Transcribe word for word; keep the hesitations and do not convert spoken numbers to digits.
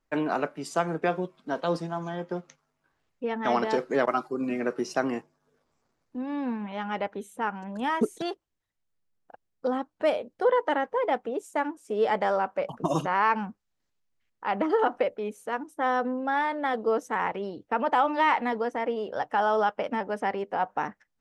yang ada pisang, tapi aku nggak tahu sih namanya tuh. Yang, yang warna ada... yang warna kuning ada pisangnya. Hmm, yang ada pisangnya sih. Lape itu rata-rata ada pisang sih, ada lape pisang. Oh. Ada lape pisang sama nagosari. Kamu tahu nggak nagosari? Kalau lape nagosari itu apa?